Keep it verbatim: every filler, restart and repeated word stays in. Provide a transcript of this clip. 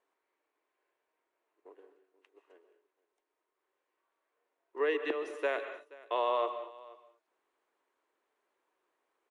Radio set or